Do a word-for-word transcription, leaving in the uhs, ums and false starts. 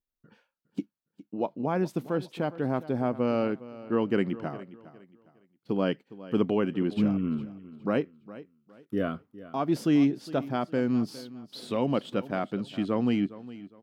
Why does the first chapter have to have a girl getting depowered? To like for the boy to do his job, mm. right? Right? Yeah. Yeah. Obviously, stuff happens. So much stuff happens. She's only